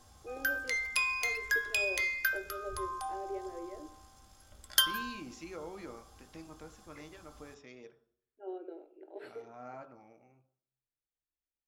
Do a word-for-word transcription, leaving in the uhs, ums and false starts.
No sé si has escuchado canciones de Adriana Díaz. Sí, sí, obvio. ¿Te, te encontraste con ella? No puede ser. No, no, no. Ah, no.